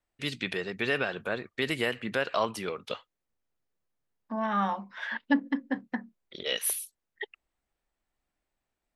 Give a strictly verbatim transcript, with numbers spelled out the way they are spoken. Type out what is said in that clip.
Bir bibere, bire berber, beri gel biber al diyordu. Wow. Yes.